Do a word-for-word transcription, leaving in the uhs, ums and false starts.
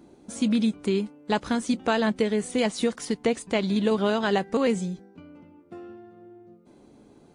Sensibilité, la principale intéressée assure que ce texte allie l'horreur à la poésie.